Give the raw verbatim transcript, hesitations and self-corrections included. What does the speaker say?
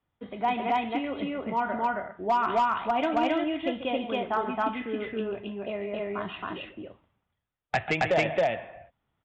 The guy, the guy next to you is smarter. smarter. Why? Why? Why don't, Why don't you just take it with obviously true in your area slash field? I think, I think that